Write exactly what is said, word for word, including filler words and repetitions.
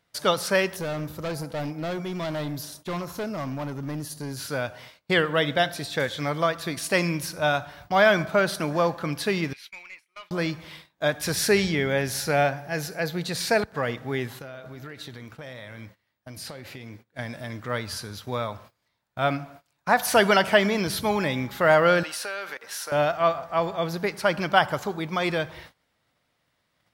Scott said, um, for those that don't know me, my name's Jonathan. I'm one of the ministers uh, here at Raleigh Baptist Church, and I'd like to extend uh, my own personal welcome to you this morning. It's lovely uh, to see you as uh, as as we just celebrate with uh, with Richard and Claire and and Sophie and, and, and Grace as well. Um, I have to say, when I came in this morning for our early service, uh, I, I, I was a bit taken aback. I thought we'd made a